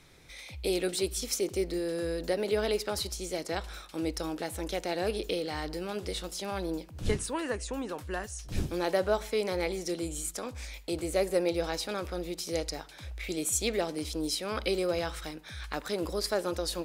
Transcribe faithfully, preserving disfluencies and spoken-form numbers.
Et l'objectif, c'était d'améliorer l'expérience utilisateur en mettant en place un catalogue et la demande d'échantillons en ligne. Quelles sont les actions mises en place? On a d'abord fait une analyse de l'existant et des axes d'amélioration d'un point de vue utilisateur, puis les cibles, leur définition et les wireframes. Après une grosse phase d'intention